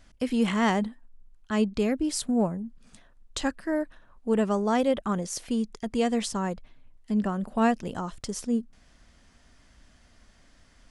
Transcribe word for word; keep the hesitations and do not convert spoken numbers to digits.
If you had, I dare be sworn, Tucker would have alighted on his feet at the other side and gone quietly off to sleep.